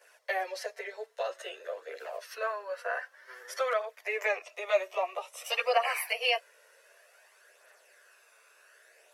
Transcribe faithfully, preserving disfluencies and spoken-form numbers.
Um, och sätter ihop allting och vill ha flow och så här. Mm. Stora hopp, det är, väldigt, det är väldigt blandat. Så det är både hastighet